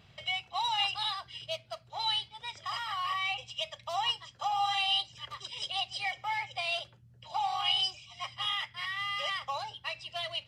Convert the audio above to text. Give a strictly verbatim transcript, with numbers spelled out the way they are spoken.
The big point. It's the point of the tie. Did you get the point? Point. It's your birthday. Point. Good point. Aren't you glad we